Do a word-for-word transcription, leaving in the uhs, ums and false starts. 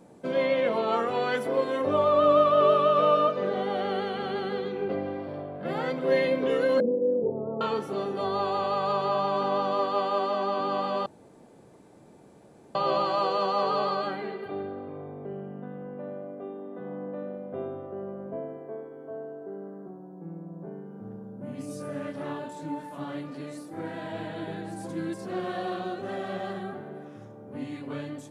Our eyes were open, and we knew he was alive. We set out to find his friends, to tell them we went